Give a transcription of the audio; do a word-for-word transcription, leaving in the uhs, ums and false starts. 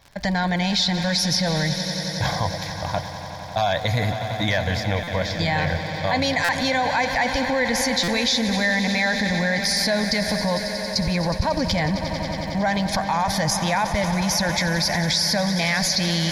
The nomination versus Hillary. Oh, God. Uh, yeah, there's no question yeah. there. Um, I mean, I, you know, I, I think we're at a situation to where in America to where it's so difficult to be a Republican running for office. The op-ed researchers are so nasty